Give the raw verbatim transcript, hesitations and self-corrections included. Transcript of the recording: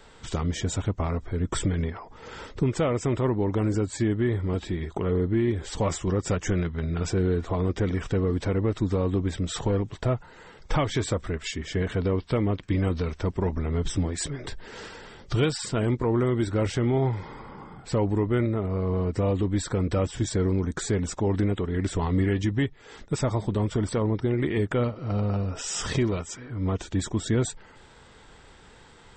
ამის შესახებ არაფერი ქსმენიაო. თუმცა არასამთავრობო ორგანიზაციები, მათი კვლევები სხვა სურათს აჩვენებენ, ასევე თვალნათელი ხდება ვითარება თუ ძალადობის მსხვერპლთა თავშესაფრებში შეეხედავთ და მათ ბინადართა პრობლემებს მოისმენთ. დღეს აი ამ პრობლემების გარშემო საუბრობენ ძალადობისგან დაცვის ეროვნული ქსელის კოორდინატორი ელისო ამირეჯიბი და სახალხო დამცველის წარმომადგენელი ეკა სხილაძე. მათ დისკუსიას